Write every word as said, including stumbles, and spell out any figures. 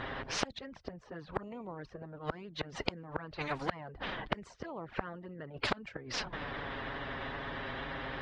Such instances were numerous in the Middle Ages in the renting of land, and still are found in many countries.